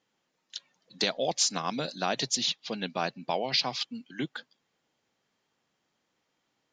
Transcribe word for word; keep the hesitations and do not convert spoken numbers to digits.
Der Ortsname leitet sich von den beiden Bauerschaften Lück